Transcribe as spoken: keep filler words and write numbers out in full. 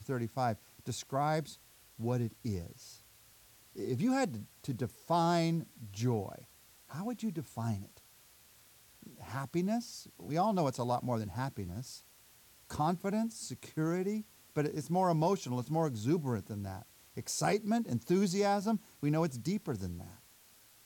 thirty-five describes what it is. If you had to define joy, how would you define it? Happiness? We all know it's a lot more than happiness. Confidence, security, but it's more emotional, it's more exuberant than that. Excitement, enthusiasm, we know it's deeper than that.